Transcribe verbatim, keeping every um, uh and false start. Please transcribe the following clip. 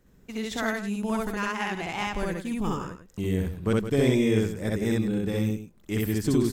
Just charging you more for not having the app or the coupon. Yeah, but the thing is, at the end of the day, if it's too